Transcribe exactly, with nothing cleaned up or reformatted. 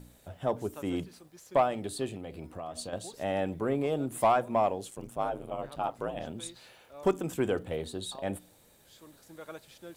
help with the buying decision-making process and bring in five models from five of our top brands, put them through their paces, and